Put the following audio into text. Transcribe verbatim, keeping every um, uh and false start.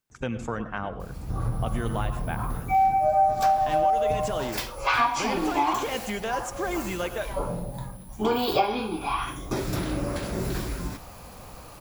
them for an hour of your life back. And what are they going to tell you? They're going to tell you they can't do that. That's crazy. Like that. 문이 열립니다.